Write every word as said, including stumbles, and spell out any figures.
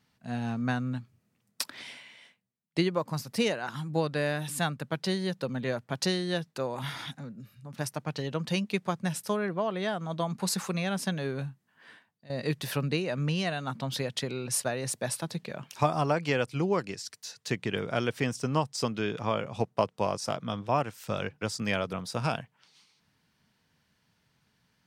Eh, men det är ju bara att konstatera. Både Centerpartiet och Miljöpartiet och de flesta partier, de tänker ju på att nästa år är det val igen. Och de positionerar sig nu utifrån det, mer än att de ser till Sveriges bästa, tycker jag. Har alla agerat logiskt, tycker du? Eller finns det något som du har hoppat på, så här, men varför resonerade de så här?